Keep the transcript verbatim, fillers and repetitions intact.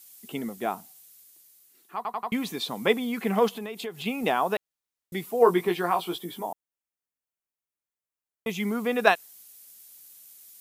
the kingdom of God. How, how, how use this home? Maybe you can host an H F G now that before because your house was too small. As you move into that